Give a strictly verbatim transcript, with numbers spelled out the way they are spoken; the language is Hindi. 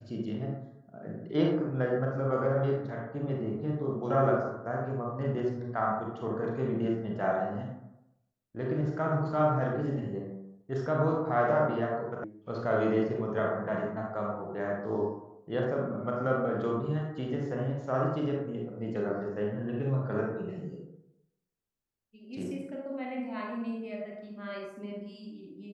चीज़ें हैं। अ, एक ल मतलब अगर हम एक झटके में देखें तो बुरा लग सकता है कि हम अपने देश में काम को छोड़ कर के विदेश में जा रहे हैं, लेकिन इसका नुकसान हरगिज़ नहीं है। इसका बहुत फ़ायदा भी है, आपको पता है उसका विदेशी मुद्रा भंडार इतना कम हो गया है, तो यह सब मतलब जो भी हैं चीज़ें सही हैं, सारी चीज़ें अपनी अपनी जगह पे सही हैं, लेकिन वह गलत भी नहीं है। इ इस जी। चीज़ का तो मैंने ध्यान ही नहीं दिया था कि हाँ, इसमें भी ये ये